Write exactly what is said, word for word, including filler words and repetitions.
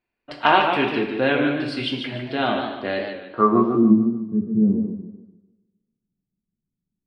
After the Baron decision came down, that probably prevailed.